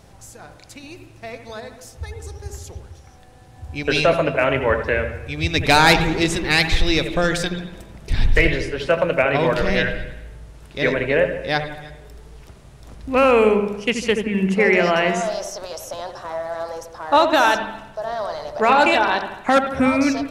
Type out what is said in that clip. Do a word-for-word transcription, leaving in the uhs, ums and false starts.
Uh, teeth, peg legs, things of this sort. You there's mean, stuff on the bounty board too. You mean the guy who isn't actually a person? Stages, there's stuff on the bounty okay. board over here. Get you it. want me to get it? Yeah. Whoa, shit's just materialized. There used to be a sand pirate around these parts. Oh god. But I don't want anybody. Rocket, oh god. Harpoon.